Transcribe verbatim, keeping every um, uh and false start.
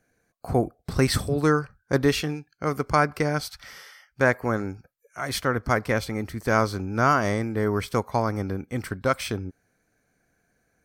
quote, placeholder edition of the podcast. Back when I started podcasting in two thousand nine, they were still calling it an introduction.